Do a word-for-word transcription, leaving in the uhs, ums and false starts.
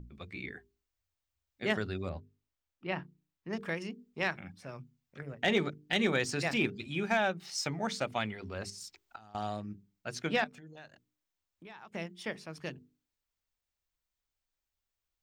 a book a year. It yeah. really will. Yeah. Isn't that crazy? Yeah. Mm. So anyway. Anyway, anyway so yeah. Steve, you have some more stuff on your list. Um, let's go yeah. through that. Yeah. Okay. Sure. Sounds good.